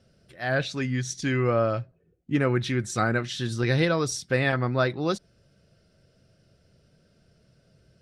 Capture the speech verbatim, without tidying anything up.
Ashley used to, uh, you know, when she would sign up, she's like, I hate all this spam. I'm like, well, let's